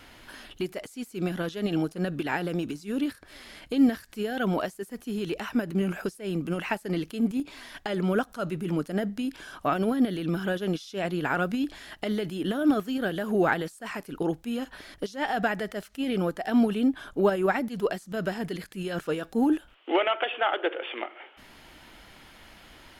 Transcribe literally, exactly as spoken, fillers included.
لتأسيس مهرجان المتنبي العالمي بزيورخ إن اختيار مؤسسته لأحمد بن الحسين بن الحسن الكندي الملقب بالمتنبي عنوانا للمهرجان الشعري العربي الذي لا نظير له على الساحة الأوروبية جاء بعد تفكير وتأمل، ويعدد أسباب هذا الاختيار فيقول: وناقشنا عدة أسماء